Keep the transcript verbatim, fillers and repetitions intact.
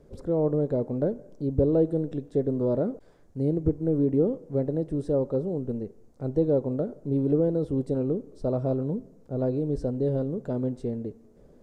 Subscribe అవడమే కాకుండా ఈ bell icon click చేయడం ద్వారా నేను పెట్టిన వీడియో వెంటనే చూసే అవకాశం ఉంటుంది. అంతేకాకుండా మీ విలువైన సూచనలు, సలహాలను అలాగే మీ సందేహాలను కామెంట్ చేయండి.